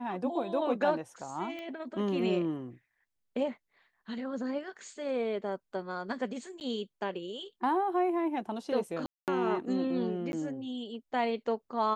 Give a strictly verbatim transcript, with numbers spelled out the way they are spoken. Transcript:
はい、どこへ、どこ行ったんでもう学すか？生のう時に、んうん。え、あれは大学生だったな。なんかディズニー行ったりああ、はいはいはい、楽しいですよね。とか、うんうん、ディズうん。ニー行ったりとか、